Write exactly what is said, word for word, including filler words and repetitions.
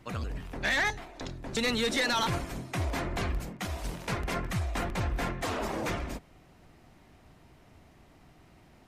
保证的人。哎，今天你就见到了。